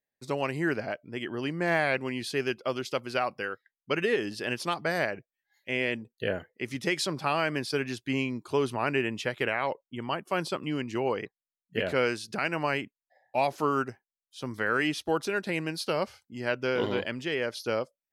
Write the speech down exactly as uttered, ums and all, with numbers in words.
don't want to hear that. And they get really mad when you say that other stuff is out there, but it is, and it's not bad. And yeah, if you take some time instead of just being closed-minded and check it out, you might find something you enjoy. Yeah. Because Dynamite offered some very sports entertainment stuff. You had the, mm-hmm. the M J F stuff.